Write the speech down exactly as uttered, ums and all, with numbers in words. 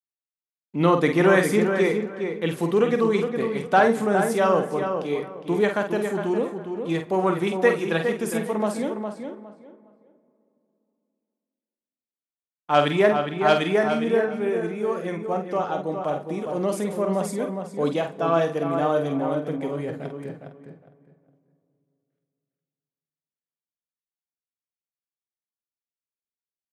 No, te quiero, no, te decir, quiero que decir que el futuro que tuviste está influenciado porque tú viajaste al futuro y después volviste y trajiste esa información. ¿Habría, ¿Habría, ¿habría libre albedrío en cuanto a, a compartir o no esa información? ¿O ya estaba determinado desde el momento en que tú viajaste?